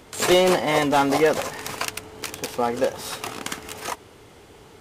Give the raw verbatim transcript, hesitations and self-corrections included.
spin and down together, just like this.